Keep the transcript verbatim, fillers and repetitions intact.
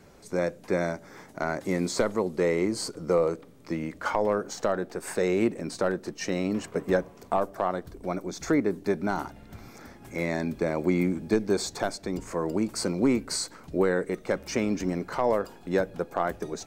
That uh, uh, in several days, the, the color started to fade and started to change, but yet our product, when it was treated, did not. And uh, we did this testing for weeks and weeks where it kept changing in color, yet the product that was